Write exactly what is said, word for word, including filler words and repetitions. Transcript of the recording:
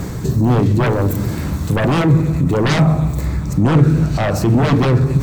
не делал творен, дела, мир, а седьмой дел